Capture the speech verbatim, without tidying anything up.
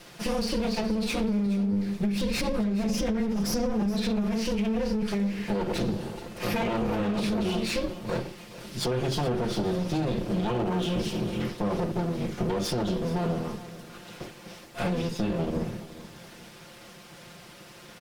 faire aussi de cette notion de, de fiction, quand les récits amènent forcément la notion de récit génial, donc faire la notion de fiction. Sur la question de la personnalité, évidemment, moi je ne peux pas répondre, pour moi ça j'ai du mal à éviter.